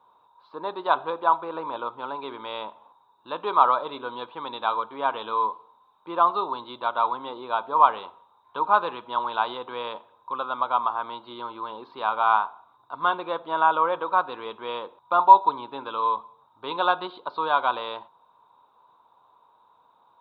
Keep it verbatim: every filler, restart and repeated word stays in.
စနစ်တကျလွှဲပြောင်းပေးလိုက်မယ်လို့မျှော်လင့်ခဲ့ပေမဲ့လက်တွေ့မှာတော့အဲ့ဒီလိုမျိုးဖြစ်မနေတာကိုတွေ့ရတယ်လို့ပြည်ထောင်စုဝန်ကြီးဒေါက်တာဝင်းမြတ်အေးကပြောပါတယ်ဒုက္ခသည်တွေပြန်ဝင်လာရဲ့အတွက်ကုလသမဂ္ဂမဟာမင်းကြီးယုံ ယူအန် အို စီ အာ ကအမှန်တကယ်ပြန်လာလိုတဲ့ဒုက္ခသည်တွေအတွက်ပံ့ပိုးကူညီသင့်တယ်လို့ဘင်္ဂလားဒေ့ရှ်အစိုးရကလည်း